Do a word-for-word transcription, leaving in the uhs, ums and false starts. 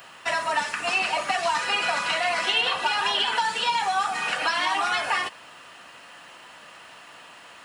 Pero por aquí, este guapito quiere decir, mi amiguito Diego va a dar un mensaje.